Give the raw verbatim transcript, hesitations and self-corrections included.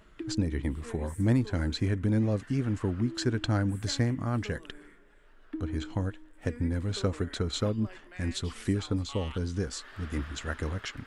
fascinated him before. Many times he had been in love even for weeks at a time with the same object. But his heart had never suffered so sudden and so fierce an assault as this within his recollection.